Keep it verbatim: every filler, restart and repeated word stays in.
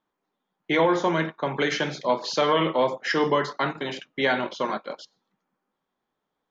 He also made completions of several of Schubert's unfinished piano sonatas.